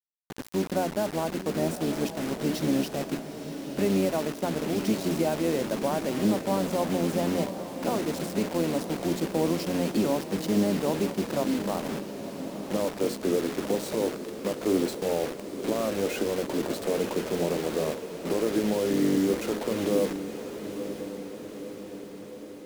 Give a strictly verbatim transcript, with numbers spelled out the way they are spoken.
Sutra da vladi podnese izveštaj o pričinjenoj šteti. Premijer Aleksandar Vučić izjavio je da vlada ima plan za obnovu zemlje, kao i da će svi kojima su kuće porušene i oštećene dobiti krov nad glavom. Nama predstoji veliki posao, napravili smo plan, još ima nekoliko stvari koje tu moramo da doradimo i očekujem da